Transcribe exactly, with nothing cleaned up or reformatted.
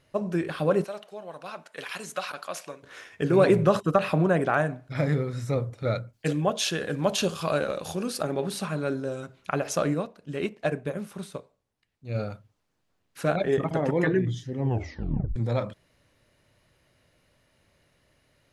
صَد حوالي تلات كور ورا بعض، الحارس ضحك أصلًا، اللي هو إيه آه. الضغط ده ارحمونا يا جدعان. أيوه بالضبط فعلًا. الماتش الماتش خ خلص أنا بابُص على ال على الإحصائيات لقيت أربعين فرصة. ياه! ف لأ آآ بصراحة أنت أنا باقول لك بتتكلم برشلونة ده لأ